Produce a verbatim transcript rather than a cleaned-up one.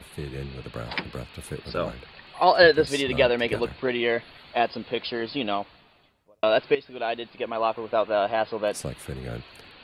fit in with the breath, the breath to fit with so, the mind. I'll edit this video together, make together. it look prettier, add some pictures, you know. Uh, that's basically what I did to get my locker without the hassle that... It's like fitting on